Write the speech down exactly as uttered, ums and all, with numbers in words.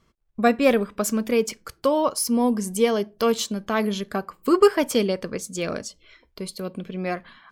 во-первых, посмотреть, кто смог сделать точно так же, как вы бы хотели этого сделать. То есть вот, например,